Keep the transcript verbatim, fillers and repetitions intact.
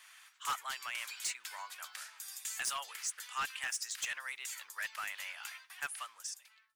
Hotline Miami two, wrong number. As always, the podcast is generated and read by an A I. Have fun listening.